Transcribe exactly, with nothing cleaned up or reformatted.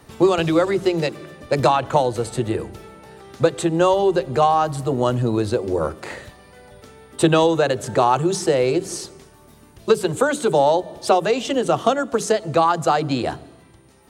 We want to do everything that, that God calls us to do. But to know that God's the one who is at work. To know that it's God who saves. Listen, first of all, salvation is one hundred percent God's idea.